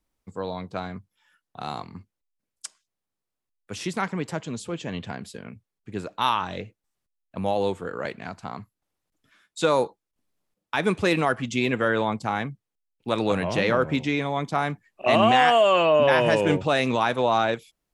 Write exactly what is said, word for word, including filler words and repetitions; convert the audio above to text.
for a long time. Um, but she's not going to be touching the Switch anytime soon because I am all over it right now, Tom. So I haven't played an R P G in a very long time, let alone a oh. J R P G in a long time. And oh. Matt, Matt has been playing Live Alive